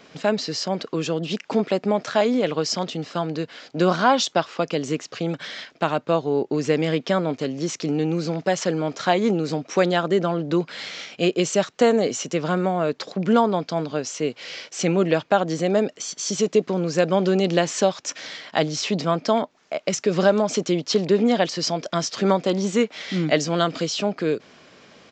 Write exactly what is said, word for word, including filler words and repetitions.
Les femmes se sentent aujourd'hui complètement trahies. Elles ressentent une forme de, de rage parfois qu'elles expriment par rapport aux, aux Américains dont elles disent qu'ils ne nous ont pas seulement trahis, ils nous ont poignardés dans le dos. Et, et certaines, et c'était vraiment euh, troublant d'entendre ces, ces mots de leur part, disaient même si, si c'était pour nous abandonner de la sorte à l'issue de vingt ans, est-ce que vraiment c'était utile de venir ? Elles se sentent instrumentalisées. Mmh. Elles ont l'impression que